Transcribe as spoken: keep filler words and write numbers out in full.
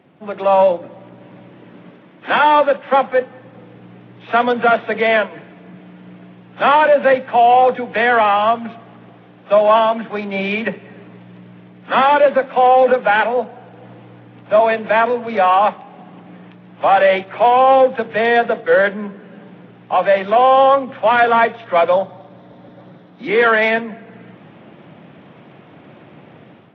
The globe. Now the trumpet summons us again, not as a call to bear arms, though arms we need, not as a call to battle, though in battle we are, but a call to bear the burden of a long twilight struggle, year in,